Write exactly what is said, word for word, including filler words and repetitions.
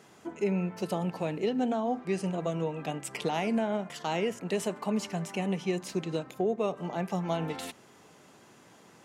im Posaunenchor in Ilmenau. Wir sind aber nur ein ganz kleiner Kreis und deshalb komme ich ganz gerne hier zu dieser Probe, um einfach mal mit